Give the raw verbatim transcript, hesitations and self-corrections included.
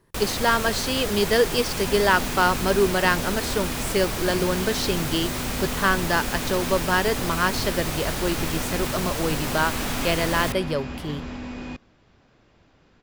ꯏꯁꯂꯥꯝ ꯑꯁꯤ ꯃꯤꯗꯜ ꯏꯁꯇꯒꯤ ꯂꯥꯛꯄ ꯃꯔꯨ ꯃꯔꯥꯡ ꯑꯃꯁꯨꯡ ꯁꯤꯜꯛ ꯂꯂꯣꯟꯕꯁꯤꯡꯒꯤ ꯈꯨꯠꯊꯥꯡꯗ ꯑꯆꯧꯕ ꯚꯥꯔꯠ ꯃꯍꯥꯁꯥꯒꯔꯒꯤ ꯑꯀꯣꯏꯕꯒꯤ ꯁꯔꯨꯛ ꯑꯃ ꯑꯣꯏꯔꯤꯕ ꯀꯦꯔꯥꯂꯥꯗ ꯌꯧꯈꯤ꯫